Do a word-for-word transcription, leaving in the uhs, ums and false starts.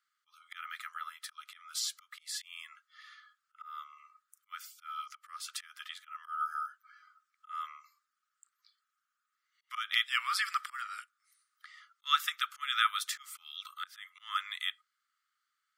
we got to make him really into like give him this spooky scene um, with uh, the prostitute that he's going to murder her. Um, but it, yeah, what was even the point of that? Well, I think the point of that was twofold. I think one, it